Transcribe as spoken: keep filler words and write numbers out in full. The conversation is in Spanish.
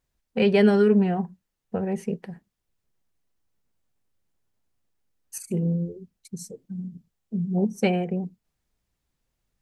Ella no durmió, pobrecita. Sí, sí, sí. Es muy serio.